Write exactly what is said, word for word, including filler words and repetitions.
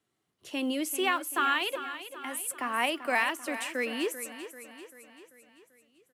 Can you see outside? A sky, grass, or trees?